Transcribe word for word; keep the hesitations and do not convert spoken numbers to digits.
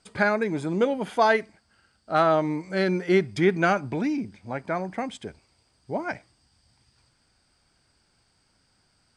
Pounding, was in the middle of a fight, um, and it did not bleed like Donald Trump's did. Why?